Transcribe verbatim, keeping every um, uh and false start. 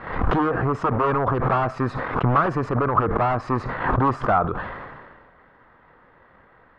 que receberam repasses, que mais receberam repasses do Estado.